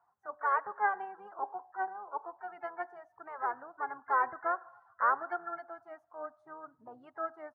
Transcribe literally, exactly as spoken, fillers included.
So కాటుక అనేది ఒక్కొక్కరు ఒక్కొక్క విధంగా చేసుకునే వాళ్ళు. మనం కాటుక ఆముదం నూనెతో చేసుకోవచ్చు, నెయ్యితో చేసుకోవచ్చు.